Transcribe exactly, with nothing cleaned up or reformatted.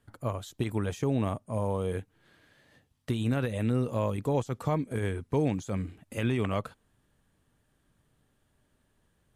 og spekulationer og øh, det ene og det andet. Og i går så kom øh, bogen, som alle jo nok